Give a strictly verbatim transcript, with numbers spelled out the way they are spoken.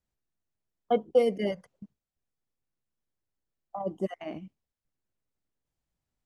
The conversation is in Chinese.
呃，对对对，呃，对。